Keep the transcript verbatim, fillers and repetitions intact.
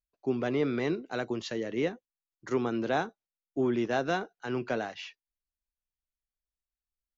convenientment a la conselleria, romandrà oblidada en un calaix.